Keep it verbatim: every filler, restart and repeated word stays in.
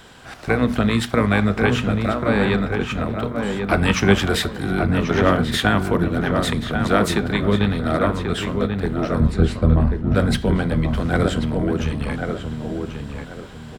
Trenutno nije ispravna jedna trećina tramvaja i jedna trećina autobusa. A neću reći da se ne održavaju ni semafor, da nema sinkronizacije tri godine i naravno da su onda te gužve na cestama, da ne spomenem i to nerazumno uvođenje